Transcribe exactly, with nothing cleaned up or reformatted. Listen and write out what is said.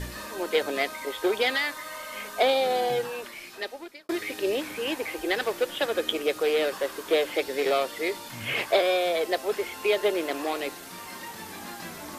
Ότι έχουν έρθει Χριστούγεννα. Ε, να πούμε ότι έχουν ξεκινήσει ήδη, ξεκινάνε από αυτό το Σαββατοκύριακο οι εορταστικές εκδηλώσεις. Ε, να πούμε ότι η εισιτήρια δεν είναι μόνο